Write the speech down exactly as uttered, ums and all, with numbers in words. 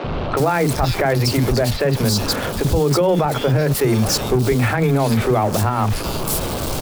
Glides past guys who keep the best Desmond to pull a goal back for her team, who've been hanging on throughout the half.